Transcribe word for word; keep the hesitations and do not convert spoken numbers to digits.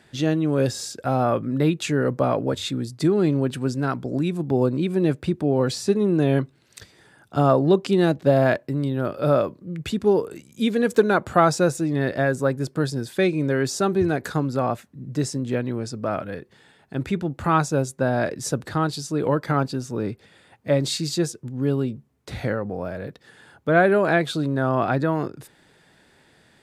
genuine um, nature about what she was doing, which was not believable. And even if people were sitting there uh, looking at that, and, you know, uh, people, even if they're not processing it as like this person is faking, there is something that comes off disingenuous about it. And people process that subconsciously or consciously. And she's just really terrible at it. But I don't actually know. I don't...